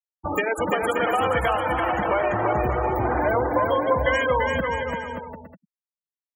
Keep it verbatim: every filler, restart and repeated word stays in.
Tiene su canción de fábrica. Pues, es un poco coquero.